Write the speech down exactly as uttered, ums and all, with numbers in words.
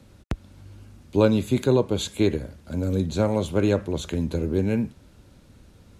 Planifica la pesquera, analitzant les variables que intervenen